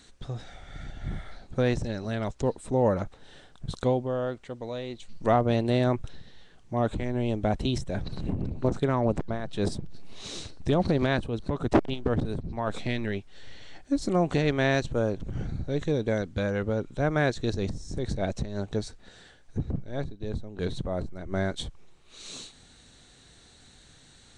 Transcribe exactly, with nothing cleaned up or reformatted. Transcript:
place in Atlanta, Florida. It's Goldberg, Triple H, Rob Van Dam, Mark Henry, and Batista. Let's get on with the matches. The opening match was Booker T versus Mark Henry. It's an okay match, but they could have done it better. But that match gets a six out of ten because they actually did some good spots in that match.